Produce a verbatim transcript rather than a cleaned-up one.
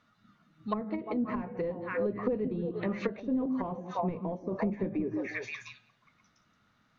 Market impacted liquidity and frictional costs may also contribute.